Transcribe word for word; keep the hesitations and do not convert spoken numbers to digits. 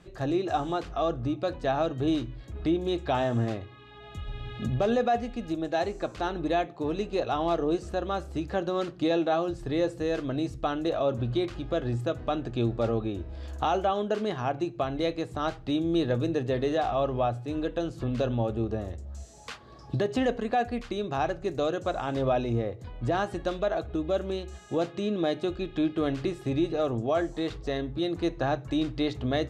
खलील अहमद और दीपक चाहर भी टीम में कायम हैं। बल्लेबाजी की जिम्मेदारी कप्तान विराट कोहली के अलावा रोहित शर्मा, शिखर धवन, के एल राहुल, श्रेयस अय्यर, मनीष पांडे और विकेट कीपर ऋषभ पंत के ऊपर होगी। ऑलराउंडर में हार्दिक पांड्या के साथ टीम में रविंद्र जडेजा और वाशिंगटन सुंदर मौजूद हैं। दक्षिण अफ्रीका की टीम भारत के दौरे पर आने वाली है, जहां सितंबर अक्टूबर में वह तीन मैचों की टी ट्वेंटी सीरीज और वर्ल्ड टेस्ट चैंपियन के तहत तीन टेस्ट मैच